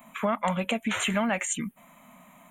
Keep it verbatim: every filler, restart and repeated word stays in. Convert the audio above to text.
points en récapitulant l'action.